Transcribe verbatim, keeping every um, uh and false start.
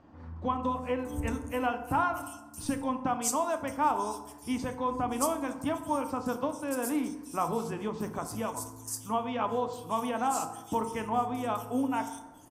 Cuando el, el, el altar se contaminó de pecado y se contaminó en el tiempo del sacerdote de Elí, la voz de Dios escaseaba. No había voz, no había nada, porque no había una